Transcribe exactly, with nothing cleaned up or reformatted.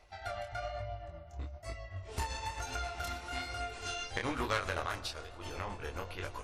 En un lugar de la Mancha de cuyo nombre no quiera conocer.